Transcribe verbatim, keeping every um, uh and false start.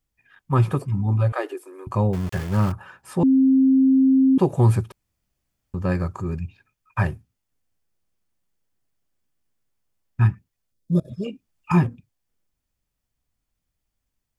まあ一つの問題解決に向かおうみたいな、そういうことをコンセプトの大学でした。はい。はい。まあ、えはい。